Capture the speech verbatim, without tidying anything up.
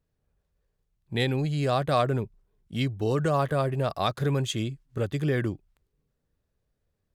నేను ఈ ఆట ఆడను. ఈ బోర్డు ఆట ఆడిన ఆఖరి మనిషి బ్రతికి లేడు.